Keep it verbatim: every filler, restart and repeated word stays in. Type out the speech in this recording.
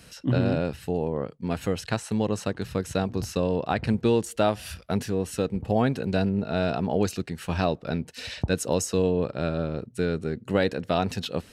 mm-hmm. uh, for my first custom motorcycle, for example. So I can build stuff until a certain point, and then uh, I'm always looking for help. And that's also uh, the the great advantage of